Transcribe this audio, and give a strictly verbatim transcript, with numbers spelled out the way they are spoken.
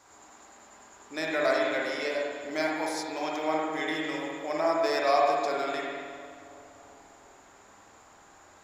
ने लड़ाई लड़ी है। मैं उस नौजवान पीढ़ी नूं उन्हां दे राह ते चलण लई